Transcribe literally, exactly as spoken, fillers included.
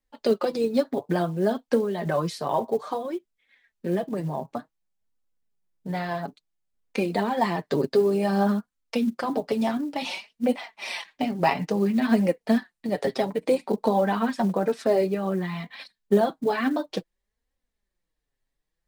Tôi có duy nhất một lần lớp tôi là đội sổ của khối, lớp mười một á. Nà kỳ đó là tụi tui, ơ, cái có một cái nhóm mấy mấy mấy thằng bạn tui nó hơi nghịch á, nó nghịch ở trong cái tiết của cô đó, xong cô đó phê vô là lớp quá mất trật